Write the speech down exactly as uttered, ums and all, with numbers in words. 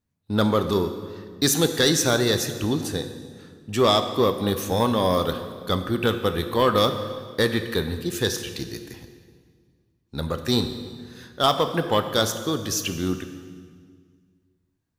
Number दो, इसमें कई सारे ऐसे टूल्स हैं जो आपको अपने फ़ोन और कंप्यूटर पर रिकॉर्ड और एडिट करने की फैसिलिटी देते हैं। नंबर तीन, आप अपने पॉडकास्ट को डिस्ट्रीब्यूट